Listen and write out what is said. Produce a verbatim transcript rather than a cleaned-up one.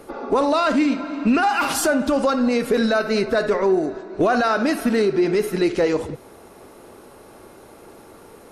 والله ما أحسنت ظني في الذي تدعو ولا مثلي بمثلك يخبر.